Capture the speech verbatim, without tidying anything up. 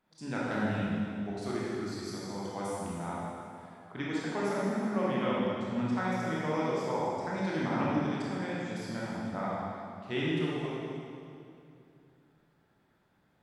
신 작가님 목소리 들을 수 있어서 좋았습니다. 그리고 책걸상 팬클럽 이름 저는 창의성이 떨어져서 창의적인 많은 분들이 참여해 주셨으면 합니다. 개인적으로